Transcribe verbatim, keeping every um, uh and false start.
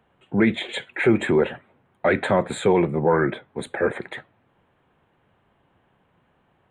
reached true to it, I thought the soul of the world was perfect.